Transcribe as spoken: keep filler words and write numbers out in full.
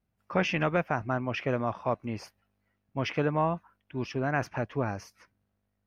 کاش اینا بفهمن مشکل ما خواب نیست. مشکل ما دور شدن از پتو هست.